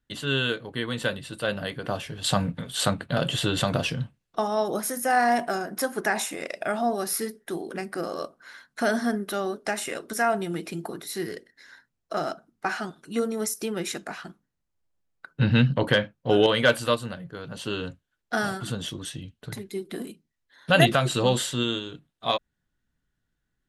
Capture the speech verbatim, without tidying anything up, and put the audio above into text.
你是，我可以问一下，你是在哪一个大学上上呃，就是上大学吗？哦，我是在呃政府大学，然后我是读那个彭亨州大学，不知道你有没有听过，就是呃巴亨 University Malaysia 巴亨。嗯哼，OK，我我应该知道是哪一个，但是啊、不是嗯，很熟悉。对，对对对。那那你当时候其实是啊？